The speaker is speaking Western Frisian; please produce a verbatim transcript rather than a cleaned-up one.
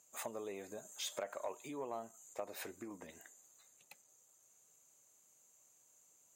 fan de leafde sprekke al iuwenlang ta de ferbilding.